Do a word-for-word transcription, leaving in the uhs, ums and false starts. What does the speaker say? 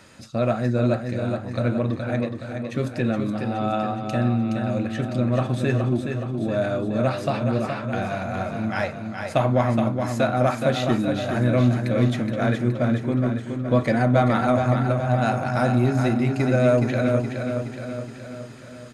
مسخرة. عايز اقول لك افكرك برضو بحاجة. شفت لما كان اقول لك، شفت لما راحوا سهروا و- وراح صاحبه، راح آه، معاه صاحبه احمد السقا، راح فشل يعني رمز الكاوتش ومش عارف ايه والكلام ده كله. هو كان قاعد بقى مع اوحم، قعد يهز ايديه كده ومش عارف